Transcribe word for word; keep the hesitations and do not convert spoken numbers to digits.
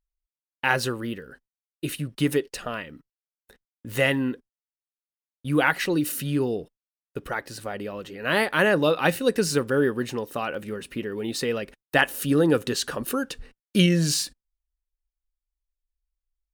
as a reader, if you give it time, then you actually feel the practice of ideology. And I and I love I feel like this is a very original thought of yours, Peter, when you say like that feeling of discomfort is